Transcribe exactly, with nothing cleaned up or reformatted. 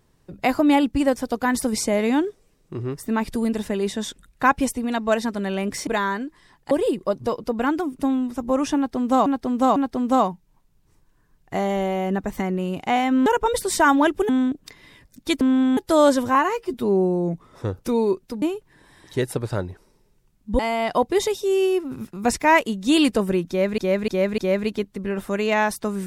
Έχω μια ελπίδα ότι θα το κάνει στο Viserion, mm-hmm. στη μάχη του Winterfell ίσως, κάποια στιγμή να μπορέσει να τον ελέγξει. Bran, μπορεί, τον το Bran τον, τον, θα μπορούσα να τον δω, να τον δω, να τον δω, ε, να πεθαίνει. Ε, τώρα πάμε στο Σάμουελ που είναι και το, το ζευγαράκι του, του, του... Και έτσι θα πεθάνει. Ε, ο οποίος έχει, βασικά η Γκίλη το βρήκε, βρήκε, βρήκε, βρήκε, βρήκε την πληροφορία στο βιβλίο.